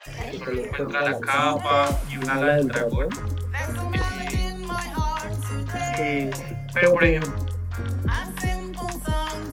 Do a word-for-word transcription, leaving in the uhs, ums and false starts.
Se le encuentra la capa y un ala del dragón. Eh, pero por ejemplo,